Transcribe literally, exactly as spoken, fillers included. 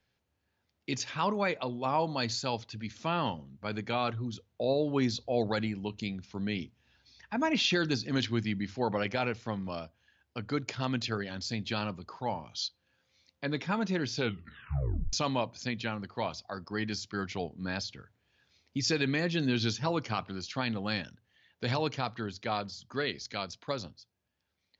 It's how do I allow myself to be found by the God who's always already looking for me? I might have shared this image with you before, but I got it from uh, a good commentary on Saint John of the Cross. And the commentator said, sum up Saint John of the Cross, our greatest spiritual master. He said, imagine there's this helicopter that's trying to land. The helicopter is God's grace, God's presence.